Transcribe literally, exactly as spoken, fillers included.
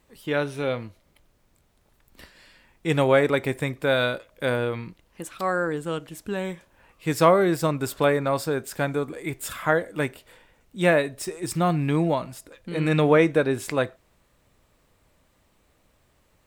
he has, um, in a way, like I think that um, his horror is on display. His horror is on display, and also it's kind of it's hard, like, yeah, it's it's not nuanced, mm. and in a way that is like